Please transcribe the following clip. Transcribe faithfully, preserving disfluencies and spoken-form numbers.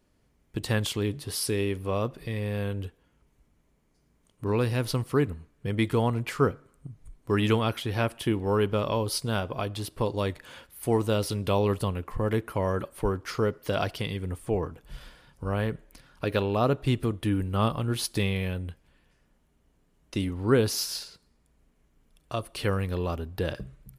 potentially just save up and really have some freedom. Maybe go on a trip where you don't actually have to worry about, oh snap, I just put like four thousand dollars on a credit card for a trip that I can't even afford, right? Like, a lot of people do not understand the risks of carrying a lot of debt.